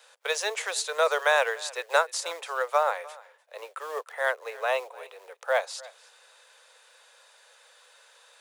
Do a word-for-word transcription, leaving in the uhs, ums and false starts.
But his interest in other matters did not seem to revive, and he grew apparently languid and depressed.